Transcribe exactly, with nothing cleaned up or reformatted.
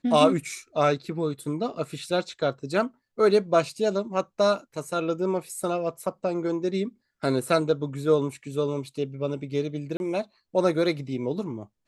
Hı hı. A üç, A iki boyutunda afişler çıkartacağım. Öyle bir başlayalım. Hatta tasarladığım afiş sana WhatsApp'tan göndereyim. Hani sen de bu güzel olmuş, güzel olmamış diye bir bana bir geri bildirim ver. Ona göre gideyim olur mu?